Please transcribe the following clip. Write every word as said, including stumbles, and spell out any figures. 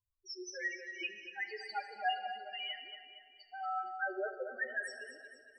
This is sort of the thing I just talked about, who I am. Um, I work with my husband.